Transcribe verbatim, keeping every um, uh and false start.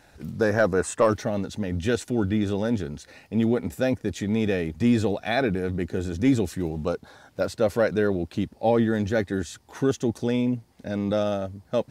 They have a Startron that's made just for diesel engines, and you wouldn't think that you need a diesel additive because it's diesel fuel, but that stuff right there will keep all your injectors crystal clean and uh, help